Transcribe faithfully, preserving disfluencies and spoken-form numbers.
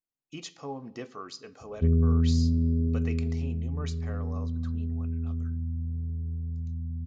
Each poem differs in poetic verse, but they contain numerous parallels between one another.